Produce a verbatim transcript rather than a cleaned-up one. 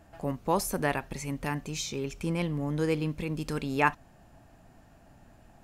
composta da rappresentanti scelti nel mondo dell'imprenditoria.